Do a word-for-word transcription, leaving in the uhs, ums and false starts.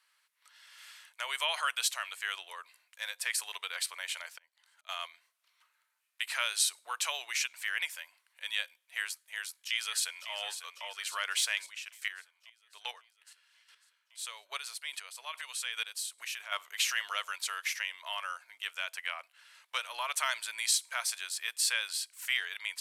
Now, we've all heard this term, the fear of the Lord, and it takes a little bit of explanation, I think, um, because we're told we shouldn't fear anything, and yet here's here's Jesus and all all these writers saying we should fear the Lord. So what does this mean to us? A lot of people say that it's we should have extreme reverence or extreme honor and give that to God, but a lot of times in these passages it says fear. It means